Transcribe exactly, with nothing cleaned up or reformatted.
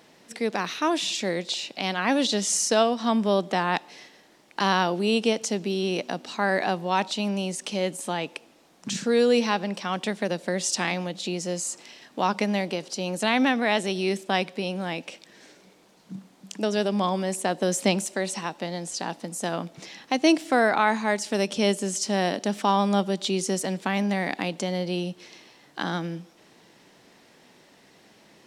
group at House Church, and I was just so humbled that uh, we get to be a part of watching these kids like truly have encounter for the first time with Jesus, walk in their giftings. And I remember as a youth like being like, those are the moments that those things first happen and stuff. And so I think for our hearts for the kids is to to fall in love with Jesus and find their identity um